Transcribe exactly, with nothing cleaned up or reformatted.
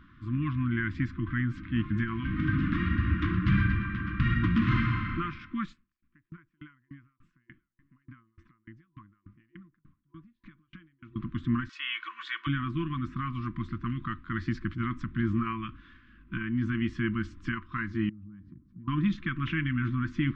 Возможно ли российско-украинский диалог? Наш гость, председатель организации Майдан иностранных дел Богдан Еременко. Дипломатические отношения между, допустим, Россией и Грузией были разорваны сразу же после того, как Российская Федерация признала независимость Абхазии и Южной Осетии. Дипломатические отношения между Россией и